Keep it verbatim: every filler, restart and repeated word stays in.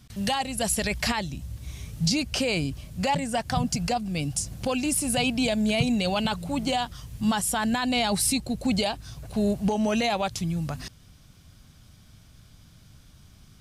Gari za serikali, G K, gari za county government, polisi zaidi ya mia nne wanakuja masaa nane ya usiku kuja kubomolea watu nyumba.